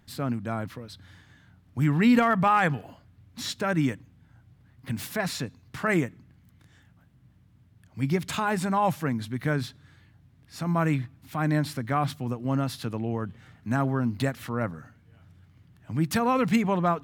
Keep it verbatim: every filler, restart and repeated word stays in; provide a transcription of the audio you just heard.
Son who died for us. We read our Bible, study it, confess it, pray it. We give tithes and offerings because somebody financed the gospel that won us to the Lord. Now we're in debt forever. And we tell other people about